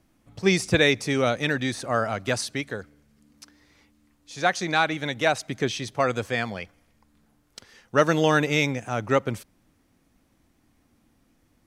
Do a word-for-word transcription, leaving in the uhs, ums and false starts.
Pleased today to uh, introduce our uh, guest speaker. She's actually not even a guest because she's part of the family. Reverend Lauren Ng uh, grew up in